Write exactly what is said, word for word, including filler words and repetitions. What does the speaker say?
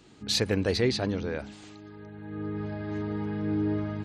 setenta y seis años de edad.